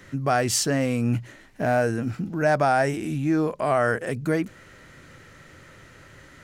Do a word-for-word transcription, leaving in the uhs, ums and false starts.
by saying, uh, Rabbi, you are a great